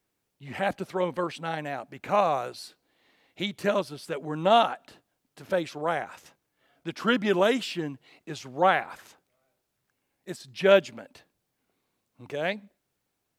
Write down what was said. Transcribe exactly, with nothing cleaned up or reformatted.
You have to throw verse nine out because he tells us that we're not to face wrath. The tribulation is wrath. It's judgment. Okay?